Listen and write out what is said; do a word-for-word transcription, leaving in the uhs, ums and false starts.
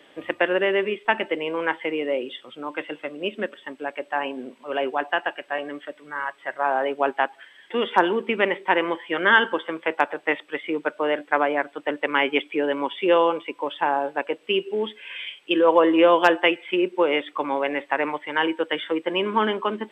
sense perdre de vista que tenim una sèrie d'eixos, no? Que és el feminisme, per exemple, aquest any, o la igualtat, aquest any hem fet una xerrada d'igualtat. Salut i benestar emocional, doncs hem fet aquest expressiu per poder treballar tot el tema de gestió d'emocions i coses d'aquest tipus, i luego el yoga, el tai chi, pues, com a benestar emocional i tot això, i tenint molt en compte